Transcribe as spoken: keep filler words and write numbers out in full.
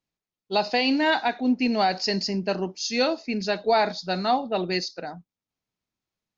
La feina ha continuat sense interrupció fins a quarts de nou del vespre.